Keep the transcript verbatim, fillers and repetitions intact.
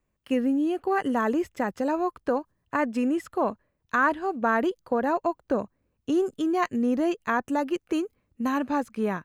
ᱠᱤᱨᱤᱧᱤᱭᱟᱹ ᱠᱚᱣᱟᱜ ᱞᱟᱹᱞᱤᱥ ᱪᱟᱪᱟᱞᱟᱣ ᱚᱠᱛᱚ ᱟᱨ ᱡᱤᱱᱤᱥ ᱠᱚ ᱟᱨᱦᱚᱸ ᱵᱟᱹᱲᱤᱡ ᱠᱚᱨᱟᱣ ᱚᱠᱛᱚ ᱤᱧ ᱤᱧᱟᱹᱜ ᱱᱤᱨᱟᱹᱭ ᱟᱫ ᱞᱟᱹᱜᱤᱫ ᱛᱤᱧ ᱱᱟᱨᱵᱷᱟᱥ ᱜᱮᱭᱟ ᱾